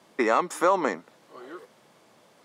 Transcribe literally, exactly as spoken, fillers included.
I'm filming.